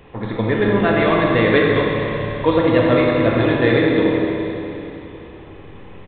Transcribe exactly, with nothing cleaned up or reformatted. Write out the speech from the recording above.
Porque se convierte en una neones de evento, cosa que ya sabéis que las neones de evento